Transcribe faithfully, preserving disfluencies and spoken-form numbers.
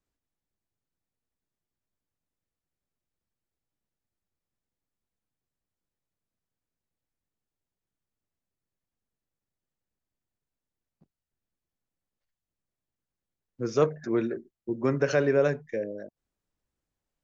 بالظبط. وال- والجون ده خلي بالك